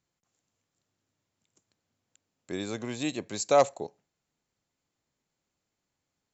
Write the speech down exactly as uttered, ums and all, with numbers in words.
перезагрузите приставку